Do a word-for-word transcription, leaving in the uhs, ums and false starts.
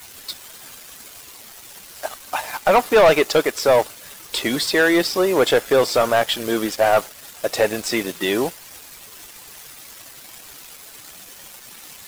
I don't feel like it took itself too seriously, which I feel some action movies have a tendency to do.